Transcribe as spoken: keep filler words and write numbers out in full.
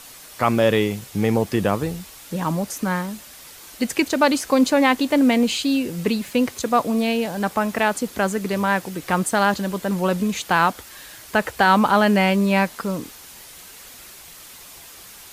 kamery mimo ty davy? Já moc ne. Vždycky třeba, když skončil nějaký ten menší briefing, třeba u něj na Pankráci v Praze, kde má jakoby kancelář nebo ten volební štáb, tak tam, ale ne nějak